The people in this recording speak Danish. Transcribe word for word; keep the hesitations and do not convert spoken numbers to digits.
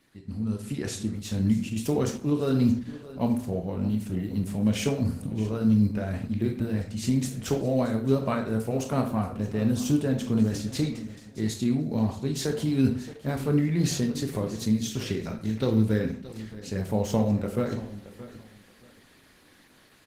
nitten firs, det viser en ny historisk udredning om forholdene ifølge Information. Udredningen, der i løbet af de seneste to år er udarbejdet af forskere fra blandt andet Syddansk Universitet, S D U og Rigsarkivet, er for nylig sendt til Folketingets Social- og Ældreudvalg. Særforsorgen, der før